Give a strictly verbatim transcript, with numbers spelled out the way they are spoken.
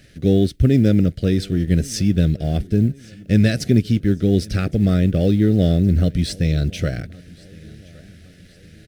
goals, putting them in a place where you're going to see them often, and that's going to keep your goals top of mind all year long and help you stay on track.